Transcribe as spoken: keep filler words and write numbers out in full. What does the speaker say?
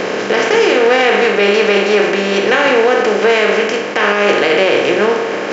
Last time you wear a bit baggy baggy a bit, now you want to wear a bit tight like that, you know.